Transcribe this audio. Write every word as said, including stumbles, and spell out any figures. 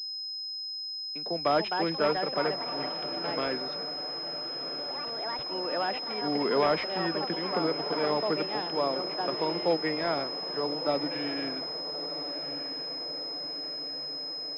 Em combate, torre de dados atrapalha muito mais, assim. Eu acho que não, eu acho que não tem nenhum problema quando é uma coisa pontual. Tá falando com alguém, ah, joga um dado de